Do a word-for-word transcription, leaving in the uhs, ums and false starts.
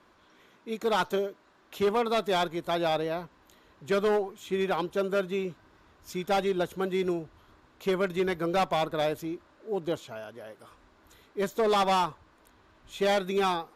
एक रथ खेवड़ का तैयार किया जा रहा है। जदों श्री रामचंद्र जी, सीता जी, लक्ष्मण जी नूं खेवड़ जी ने गंगा पार कराए सी, वो दर्शाया जाएगा। इस तो इलावा शहर दियाँ